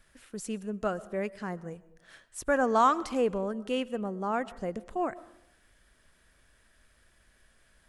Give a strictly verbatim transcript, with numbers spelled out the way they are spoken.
received them both very kindly, spread a long table, and gave them a large plate of pork.